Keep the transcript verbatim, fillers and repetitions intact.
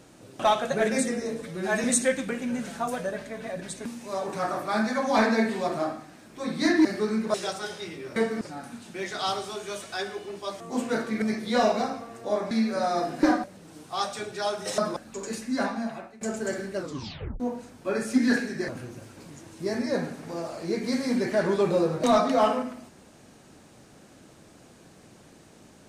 administrative building में लिखा हुआ डायरेक्टरेट एडमिनिस्ट्रेटिव उठा था प्लान जगह वो हाईलाइट हुआ था तो ये भी दो दिन के बाद जा सकती है बेश आरज़ो जो आई लोगों पर उस व्यक्ति ने किया होगा और भी आज चल जाल तो इसलिए हमें हॉर्टिकल्चर एग्रीकल्चर को बड़े सीरियसली देखा यानी ये ये नहीं देखा रूरल डेवलपमेंट अभी ऑर्डर